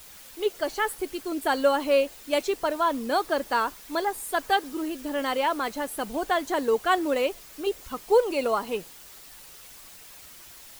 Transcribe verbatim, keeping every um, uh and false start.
मी कशा स्थितीतून चाललो आहे याची पर्वा न करता मला सतत गृहीत धरणाऱ्या माझ्या सभोवतालच्या लोकांमुळे मी थकून गेलो आहे.